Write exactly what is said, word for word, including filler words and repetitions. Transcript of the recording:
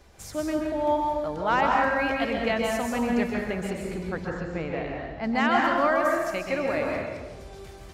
swimming pool, a library, and again, so many different things that you can participate in. And now, Dolores, take it away.